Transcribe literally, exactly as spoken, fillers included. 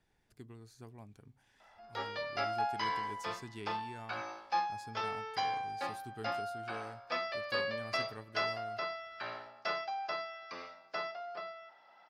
Taky byl zase za volantem. Bohužel tyhle ty věci se dějí a já jsem rád s odstupem času, že doktor měl asi pravdu.